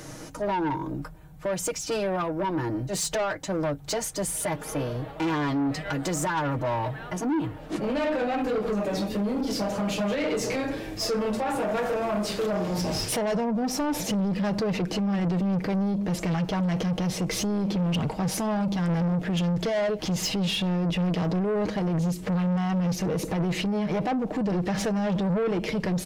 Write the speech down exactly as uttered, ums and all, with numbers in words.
long for a sixty-year-old woman to start to look just as sexy and uh, desirable as a man. On a quand même des représentations féminines qui sont en train de changer. Est-ce que, selon toi, ça va quand même un petit peu dans le bon sens? Ça va dans le bon sens. Sylvie Gratton, effectivement, elle est devenue iconique parce qu'elle incarne la quinca sexy, qui mange un croissant, qui a un amant plus jeune qu'elle, qui se fiche du regard de l'autre, elle existe pour elle-même, elle ne se laisse pas définir. Il n'y a pas beaucoup de personnages de rôle écrits comme ça.